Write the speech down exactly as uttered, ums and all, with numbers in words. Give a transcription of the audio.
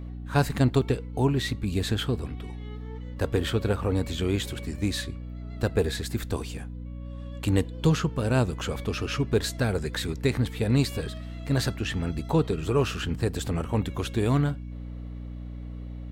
Χάθηκαν τότε όλες οι πηγές εσόδων του. Τα περισσότερα χρόνια της ζωής του στη Δύση τα πέρασε στη φτώχεια. Και είναι τόσο παράδοξο αυτός ο σούπερ στάρ δεξιοτέχνης πιανίστας και ένας από τους σημαντικότερους Ρώσους συνθέτες των αρχών του εικοστού αιώνα